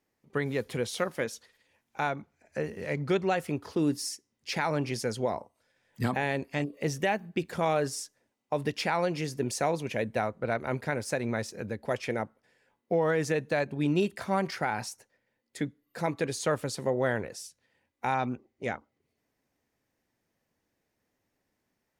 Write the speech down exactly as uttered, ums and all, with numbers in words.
bring it to the surface. Um, a, a good life includes challenges as well. Yep. And and is that because of the challenges themselves, which I doubt, but I'm, I'm kind of setting my the question up, or is it that we need contrast to come to the surface of awareness? Um, yeah.